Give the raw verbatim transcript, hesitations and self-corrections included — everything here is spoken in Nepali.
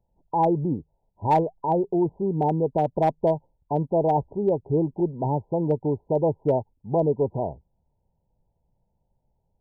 आइबी हाल आइओसी मान्यता प्राप्त अन्तर्राष्ट्रिय खेलकुद महासंघको सदस्य बनेको छ।